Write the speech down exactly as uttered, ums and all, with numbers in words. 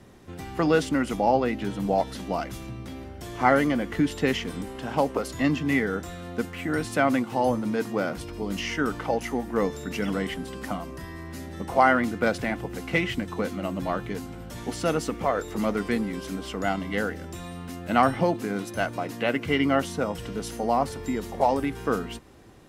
For listeners of all ages and walks of life, hiring an acoustician to help us engineer the purest sounding hall in the Midwest will ensure cultural growth for generations to come. Acquiring the best amplification equipment on the market will set us apart from other venues in the surrounding area. And our hope is that by dedicating ourselves to this philosophy of quality first,